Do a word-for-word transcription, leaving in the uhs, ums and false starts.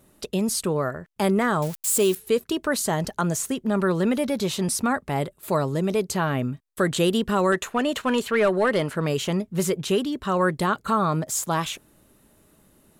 in-store. And now, save fifty percent on the Sleep Number Limited Edition Smart Bed for a limited time. For J D Power twenty twenty-three award information, visit j d power dot com slash